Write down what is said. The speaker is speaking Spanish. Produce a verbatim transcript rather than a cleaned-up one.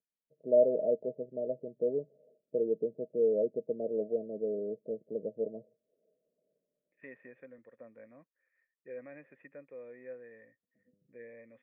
Claro, hay cosas malas en todo, pero yo pienso que hay que tomar lo bueno de estas plataformas. Sí, sí, eso es lo importante, ¿no? Y además necesitan todavía de, de